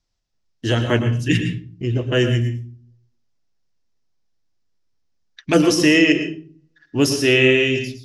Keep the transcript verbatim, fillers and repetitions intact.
Já acorda cedo e já faz isso. Mas você, você